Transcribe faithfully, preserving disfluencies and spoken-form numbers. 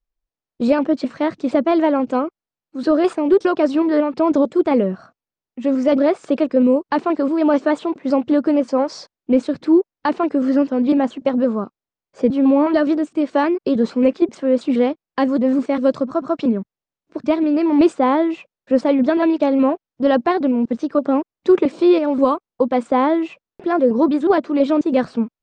J'ai un petit frère qui s'appelle Valentin. Vous aurez sans doute l'occasion de l'entendre tout à l'heure. Je vous adresse ces quelques mots afin que vous et moi fassions plus ample connaissance, mais surtout, afin que vous entendiez ma superbe voix. C'est du moins l'avis de Stéphane et de son équipe sur le sujet, à vous de vous faire votre propre opinion. Pour terminer mon message, je salue bien amicalement, de la part de mon petit copain, toutes les filles et envoie, au passage, plein de gros bisous à tous les gentils garçons.